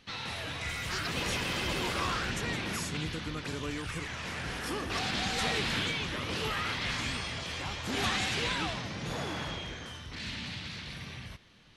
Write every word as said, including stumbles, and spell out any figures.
死にたくなければよけろ。